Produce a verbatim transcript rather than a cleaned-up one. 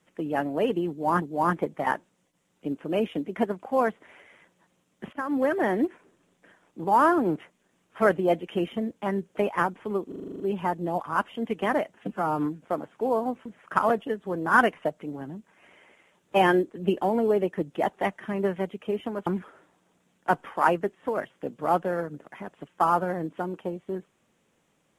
the young lady want, wanted that information because, of course, some women longed for the education, and they absolutely had no option to get it from, from a school. Colleges were not accepting women, and the only way they could get that kind of education was from a private source, their brother, perhaps a father in some cases.